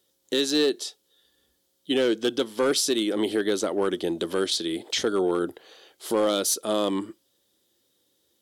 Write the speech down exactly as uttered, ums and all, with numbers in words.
Is it, you know, the diversity? I mean, here goes that word again, diversity, trigger word for us. Um,